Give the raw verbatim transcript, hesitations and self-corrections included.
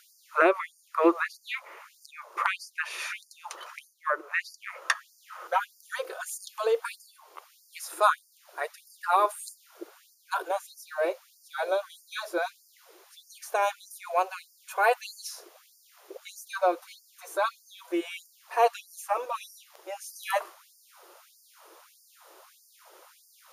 However, you go this way, you press the sheet, you forward this way. Now you take a assembly by you. It's fine. I took it off. Not necessary. So I learned my lesson. So next time, if you want to try this, instead of designing the padding assembly, instead